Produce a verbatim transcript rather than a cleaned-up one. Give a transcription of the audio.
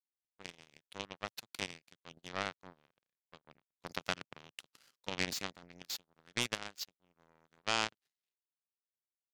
pues, todos los gastos que, que conlleva pues, pues, bueno, contratar el producto, como viene siendo también el seguro de vida, el seguro de hogar,